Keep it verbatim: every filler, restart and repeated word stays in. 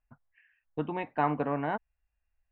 तो तुम एक काम करो ना,